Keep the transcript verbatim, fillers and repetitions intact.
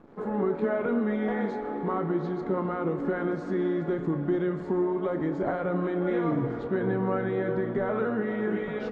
From academies, my bitches come out of fantasies. They forbidden fruit like it's Adam and Eve. Spending money at the gallery.